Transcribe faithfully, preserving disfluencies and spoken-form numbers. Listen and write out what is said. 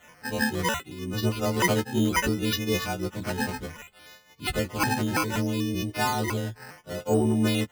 E nos outros jogos eu quero que tudo isso dê errado, vou tentar isso aqui. Espero que vocês estejam aí em casa, uh, ou no metro,